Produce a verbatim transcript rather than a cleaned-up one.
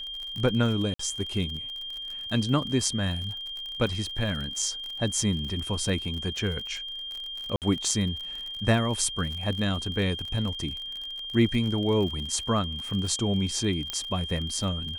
but no less the king. And not this man, but his parents, had sinned in forsaking the church, of which sin their offspring had now to bear the penalty, reaping the whirlwind sprung from the stormy seeds by them sown.